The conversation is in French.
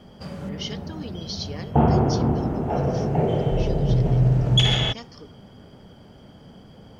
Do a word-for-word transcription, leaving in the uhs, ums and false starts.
Le château initial, bâti par le roi Fou de Jérusalem, quatre